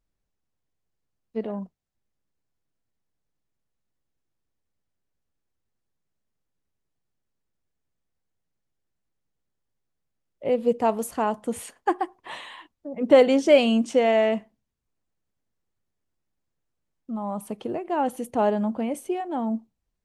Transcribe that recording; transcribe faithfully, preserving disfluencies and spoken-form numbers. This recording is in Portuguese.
Virou. Evitava os ratos. Inteligente, é. Nossa, que legal essa história. Eu não conhecia, não.